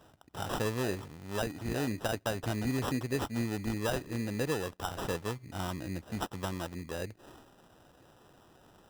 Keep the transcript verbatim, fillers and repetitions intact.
Passover is right here. In fact, by the time you listen to this, we will be right in the middle of Passover, um, in the Feast of Unleavened Bread.